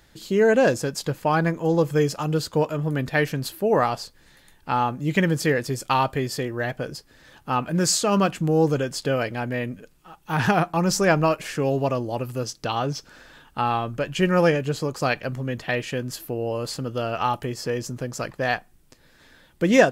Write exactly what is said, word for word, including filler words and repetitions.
here it is. It's defining all of these underscore implementations for us. Um, you can even see it says R P C wrappers. Um, and there's so much more that it's doing. I mean, I, honestly, I'm not sure what a lot of this does. Um, but generally, it just looks like implementations for some of the R P Cs and things like that. But yeah,